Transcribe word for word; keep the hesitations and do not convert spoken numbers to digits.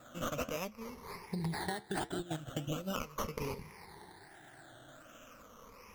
um die vorbestehenden Probleme anzugehen.